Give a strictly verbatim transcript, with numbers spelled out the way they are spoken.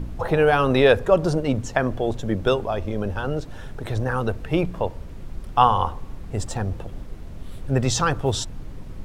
Looking around the earth, God doesn't need temples to be built by human hands, because now the people are his temple. And the disciples